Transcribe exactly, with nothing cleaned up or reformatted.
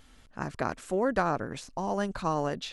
I've got four daughters, all in college.